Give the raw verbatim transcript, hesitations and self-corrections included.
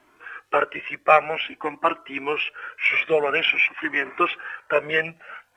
participamos y compartimos sus dolores, sus sufrimientos, también